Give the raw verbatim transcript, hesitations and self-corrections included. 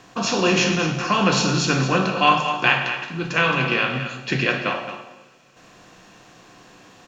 consolation and promises and went off back to the town again to get help.